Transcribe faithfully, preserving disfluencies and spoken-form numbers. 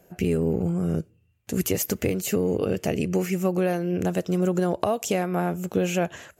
bił dwudziestu pięciu talibów i w ogóle nawet nie mrugnął okiem, a w ogóle, że